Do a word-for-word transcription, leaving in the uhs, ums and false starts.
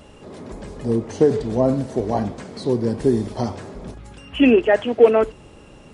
They'll trade one for one, so they're trading par.